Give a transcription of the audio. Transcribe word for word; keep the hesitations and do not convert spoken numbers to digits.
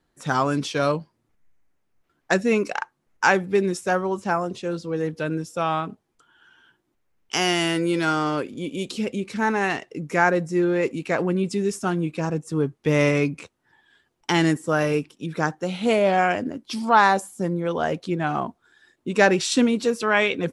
talent show. I think I've been to several talent shows where they've done this song. And, you know, you you, can't, you kind of got to do it. You got when you do this song, you got to do it big. And it's like you've got the hair and the dress and you're like, you know, you got to shimmy just right. And if